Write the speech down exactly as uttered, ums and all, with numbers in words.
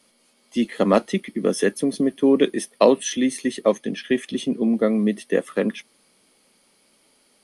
Die Grammatik-Übersetzungsmethode ist ausschließlich auf den schriftlichen Umgang mit der Fremdsprache.